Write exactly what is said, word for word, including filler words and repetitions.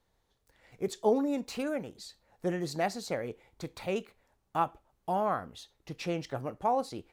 It's only in tyrannies that it is necessary to take up arms to change government policy.